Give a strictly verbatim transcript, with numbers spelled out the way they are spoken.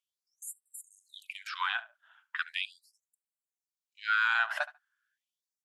شوية كان بي مثلا